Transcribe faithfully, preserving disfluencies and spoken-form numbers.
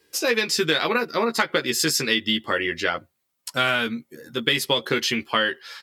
Let's dive into the, I want to I want to talk about the assistant A D part of your job, um, the baseball coaching part.